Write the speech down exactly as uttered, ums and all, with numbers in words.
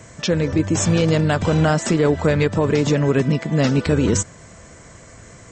Načelnik biti smijenjen nakon nasilja u kojem je povrijeđen urednik Dnevnika Vijesti.